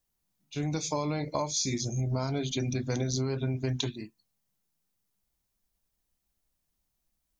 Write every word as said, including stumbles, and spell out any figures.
During the following off-season, he managed in the Venezuelan Winter League.